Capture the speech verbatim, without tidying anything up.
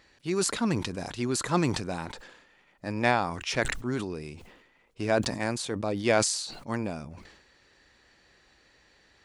He was coming to that, he was coming to that. And now, checked brutally, he had to answer by yes or no.